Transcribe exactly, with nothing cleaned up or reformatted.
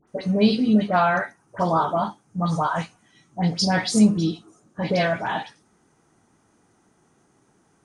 Navy Nagar, Colaba, Mumbai, and Narsingih, Hyderabad.